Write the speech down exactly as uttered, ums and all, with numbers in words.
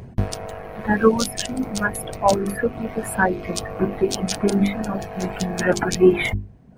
The Rosary must also be recited with the intention of making reparation.